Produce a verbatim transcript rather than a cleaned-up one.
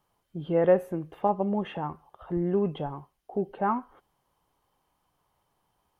Gar-asent Faḍmuca, Xelluǧa, Kuka.